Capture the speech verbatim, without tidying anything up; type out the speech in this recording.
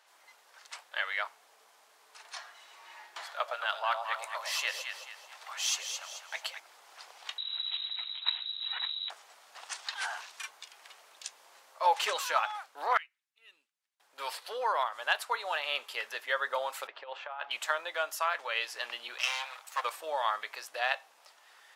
There we go. Just up in that lockpick. Oh shit. Oh shit. I can't. Oh, kill shot. Right in the forearm. And that's where you want to aim, kids. If you're ever going for the kill shot, you turn the gun sideways and then you aim for the forearm, because that